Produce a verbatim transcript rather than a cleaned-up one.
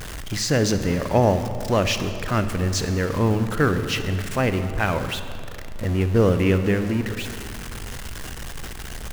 He says that they are all flushed with confidence in their own courage and fighting powers, and the ability of their leaders.